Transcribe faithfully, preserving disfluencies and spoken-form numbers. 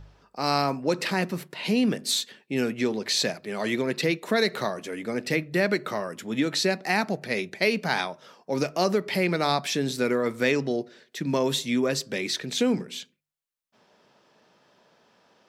Um, what type of payments, you know, you'll accept. You know, are you going to take credit cards? Are you going to take debit cards? Will you accept Apple Pay, PayPal, or the other payment options that are available to most U S-based consumers?